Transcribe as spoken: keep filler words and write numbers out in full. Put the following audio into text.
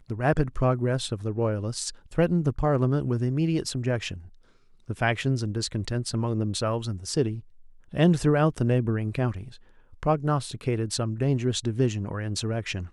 The rapid progress of the Royalists threatened the Parliament with immediate subjection. The factions and discontents among themselves in the city, and throughout the neighboring counties, prognosticated some dangerous division or insurrection.